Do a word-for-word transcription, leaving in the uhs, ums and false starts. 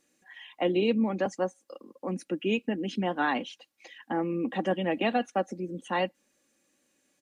erleben und das, was uns begegnet, nicht mehr reicht. Ähm, Katharina Geratz war zu diesem Zeitpunkt